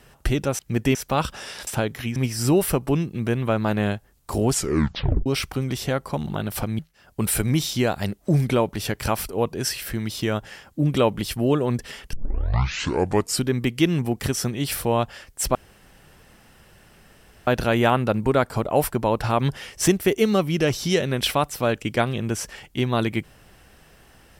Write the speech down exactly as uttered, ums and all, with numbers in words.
Peters mit Desbach, Griesen, mich so verbunden bin, weil meine Großeltern ursprünglich herkommen, meine Familie. Und für mich hier ein unglaublicher Kraftort ist. Ich fühle mich hier unglaublich wohl. Und aber zu dem Beginn, wo Chris und ich vor zwei, zwei drei Jahren dann Buddha-Kaut aufgebaut haben, sind wir immer wieder hier in den Schwarzwald gegangen, in das ehemalige